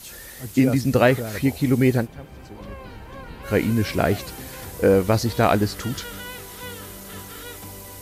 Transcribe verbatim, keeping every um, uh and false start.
in diesen drei, vier Kilometern Kampfzone in die Ukraine schleicht, äh, was sich da alles tut.